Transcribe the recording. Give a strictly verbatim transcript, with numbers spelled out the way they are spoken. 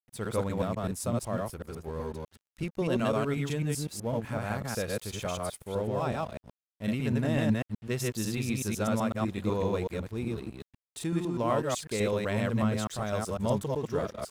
going up in some parts of the world, people in other regions won't have access to shots for a while. And even then, this disease is unlikely to go away completely. Two large-scale randomized trials of multiple drugs,